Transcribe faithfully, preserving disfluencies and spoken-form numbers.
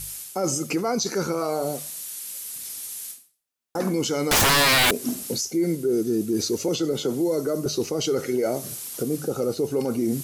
אז כיוון שככה נהגנו שאנחנו עוסקים בסופו של השבוע, גם בסופה של הקריאה, תמיד ככה לסוף לא מגיעים,